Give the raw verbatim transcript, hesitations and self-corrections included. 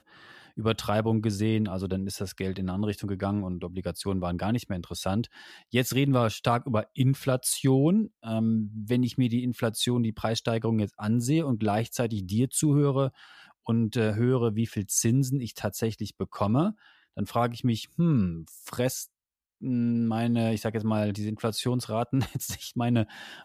Übertreibung gesehen, also dann ist das Geld in eine andere Richtung gegangen und Obligationen waren gar nicht mehr interessant. Jetzt reden wir stark über Inflation. Ähm, wenn ich mir die Inflation, die Preissteigerung jetzt ansehe und gleichzeitig dir zuhöre und äh, höre, wie viel Zinsen ich tatsächlich bekomme, dann frage ich mich, hm, fresst meine, ich sage jetzt mal, diese Inflationsraten jetzt nicht meine,